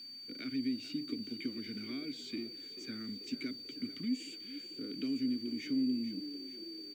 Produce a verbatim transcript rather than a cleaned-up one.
Arriver ici comme procureur général, c'est un petit cap de plus euh, dans une évolution